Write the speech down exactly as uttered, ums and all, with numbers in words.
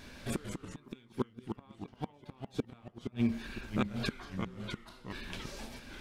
For, for, for things where Paul talks about running uh, to, uh, to